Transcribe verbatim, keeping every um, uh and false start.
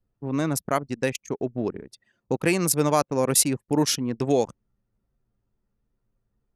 вони насправді дещо обурюють. Україна звинуватила Росію в порушенні двох